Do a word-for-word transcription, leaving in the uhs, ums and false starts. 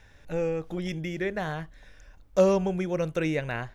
เออกูยินดีด้วยนะเออมึงมีวงดนตรียังนะ